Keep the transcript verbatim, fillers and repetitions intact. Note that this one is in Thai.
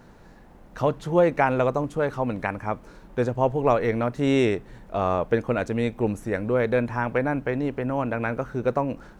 เขาช่วยกันเราก็ต้องช่วยเขาเหมือนกันครับโดยเฉพาะพวกเราเองเนาะที่เป็นคนอาจจะมีกลุ่มเสี่ยงด้วยเดินทางไปนั่นไปนี่ไปโน่นดังนั้นก็คือก็ต้อง